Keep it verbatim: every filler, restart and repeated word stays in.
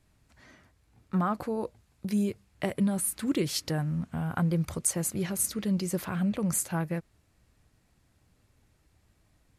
Marco, wie erinnerst du dich denn äh, an den Prozess? Wie hast du denn diese Verhandlungstage?